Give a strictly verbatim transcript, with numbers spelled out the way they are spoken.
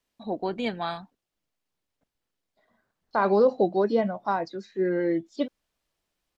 火锅店吗？法国的火锅店的话，就是基